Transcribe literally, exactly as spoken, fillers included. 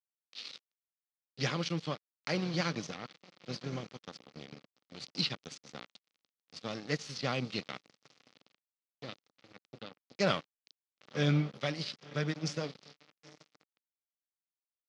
Wir haben schon vor einem Jahr gesagt, dass wir mal einen Podcast aufnehmen müssen. Ich habe das gesagt. Das war letztes Jahr im Biergarten. Ja, genau. Ähm, weil ich, weil wir uns da